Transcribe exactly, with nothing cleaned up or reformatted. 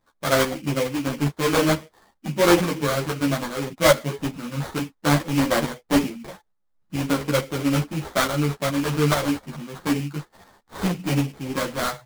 para debatir algunos problemas, y por eso lo puedo hacer de manera virtual, porque yo no estoy en el área técnica. Mientras que las personas que instalan los paneles solares, que son los técnicos, sí tienen que ir allá